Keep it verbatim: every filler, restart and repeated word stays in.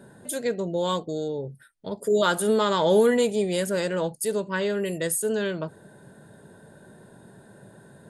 해주기도 뭐하고, 어, 그 아줌마랑 어울리기 위해서 애를 억지로 바이올린 레슨을 막